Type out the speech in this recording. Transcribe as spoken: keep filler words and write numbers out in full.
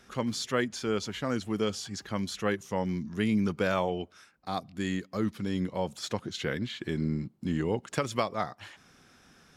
come straight to, so Shallow's with us. He's come straight from ringing the bell at the opening of the stock exchange in New York. Tell us about that.